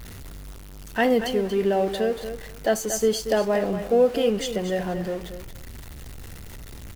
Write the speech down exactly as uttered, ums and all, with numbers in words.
Eine Theorie lautet, dass es sich dabei um hohe Gegenstände handelt.